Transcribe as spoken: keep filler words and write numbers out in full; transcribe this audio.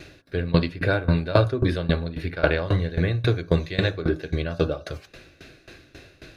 Per modificare un dato bisogna modificare ogni elemento che contiene quel determinato dato.